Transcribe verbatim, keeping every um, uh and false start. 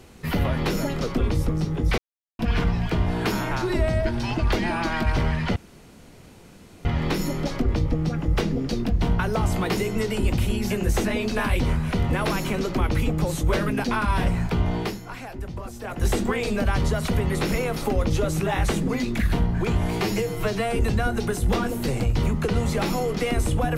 I lost my dignity and keys in the same night. Now I can't look my people square in the eye. I had to bust out the screen that I just finished paying for just last week. week. If it ain't another, it's one thing. You could lose your whole damn sweater